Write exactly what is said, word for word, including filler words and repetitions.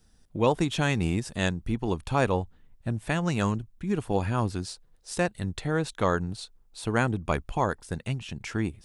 Wealthy Chinese and people of title and family-owned beautiful houses set in terraced gardens surrounded by parks and ancient trees.